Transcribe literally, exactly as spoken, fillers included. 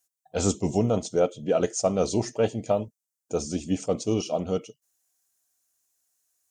Es ist bewundernswert, wie Alexander so sprechen kann, dass es sich wie Französisch anhört.